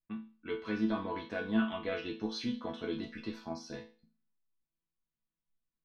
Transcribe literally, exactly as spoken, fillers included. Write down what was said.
Le président mauritanien engage des poursuites contre le député français.